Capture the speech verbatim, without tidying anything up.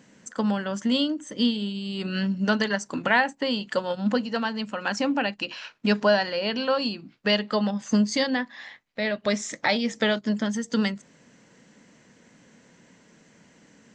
como los links y mm, dónde las compraste y como un poquito más de información para que yo pueda leerlo y ver cómo funciona. Pero pues ahí espero tu- entonces tu mensaje.